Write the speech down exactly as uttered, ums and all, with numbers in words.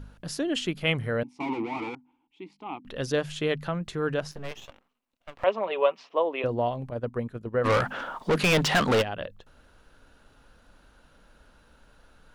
As soon as she came here and saw the water, she stopped as if she had come to her destination, and presently went slowly along by the brink of the river, looking intently at it.